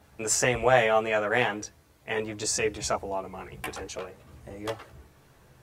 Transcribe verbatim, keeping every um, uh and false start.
in the same way on the other end, and you've just saved yourself a lot of money, potentially. There you go.